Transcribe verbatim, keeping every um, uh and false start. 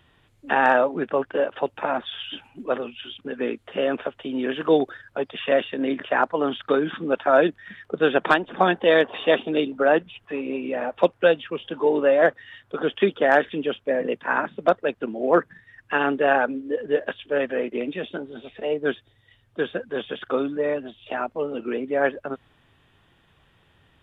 Uh, we built a footpath, well, it was just maybe ten, fifteen years ago, out to Sheshaneil Chapel and school from the town. But there's a pinch point there at the Sheshaneil Bridge. The uh, footbridge was to go there because two cars can just barely pass, a bit like the moor. And um, the, the, it's very, very dangerous. And as I say, there's there's a, there's a school there, there's a chapel, the graveyard, and